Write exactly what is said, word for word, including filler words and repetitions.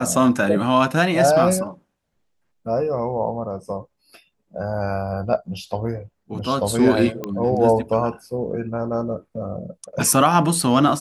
عصام تقريبا، هو تاني اسم ايوه، عصام. ايوه هو عمر عصام. آه لا مش طبيعي، وطه مش دسوقي طبيعي والناس هو دي وطه كلها. دسوقي، لا لا لا. الصراحة بص، هو أنا